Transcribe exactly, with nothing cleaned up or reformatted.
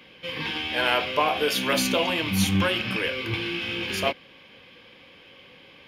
And I bought this Rust-Oleum spray grip. So